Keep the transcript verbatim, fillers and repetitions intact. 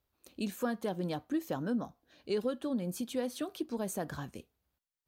Il faut intervenir plus fermement et retourner une situation qui pourrait s'aggraver.